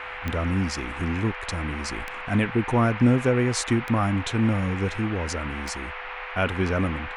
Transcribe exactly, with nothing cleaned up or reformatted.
and uneasy he looked uneasy, and it required no very astute mind to know that he was uneasy, out of his element,